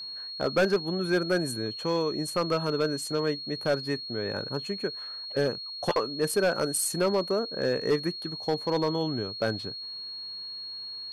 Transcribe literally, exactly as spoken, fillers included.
Ya bence bunun üzerinden izleniyor. Çoğu insan da hani ben de sinemaya gitmeyi tercih etmiyor yani. Ha çünkü e, ko- mesela hani sinemada e, evdeki gibi konfor alanı olmuyor bence.